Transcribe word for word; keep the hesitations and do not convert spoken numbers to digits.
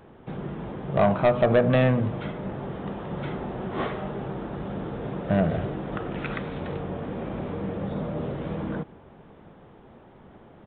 ลองเข้าสักเว็บนึงอ่า